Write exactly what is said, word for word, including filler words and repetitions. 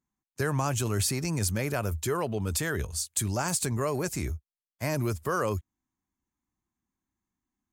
Their modular seating is made out of durable materials to last and grow with you. And with Burrow,